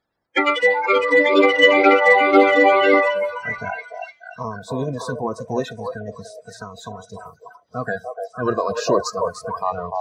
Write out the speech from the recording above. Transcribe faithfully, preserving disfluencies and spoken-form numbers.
Like that. Um, so even a simple articulation voice can make this, this sound so much different. Okay. And what about like short stuff, like staccato?